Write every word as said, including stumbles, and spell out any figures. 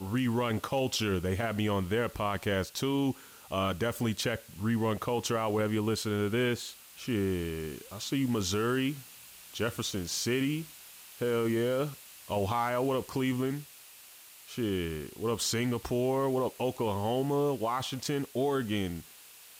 Rerun Culture. They had me on their podcast too. Uh, definitely check Rerun Culture out wherever you're listening to this. Shit, I see you, Missouri, Jefferson City. Hell yeah. Ohio, what up, Cleveland? Shit, what up, Singapore? What up, Oklahoma, Washington, Oregon,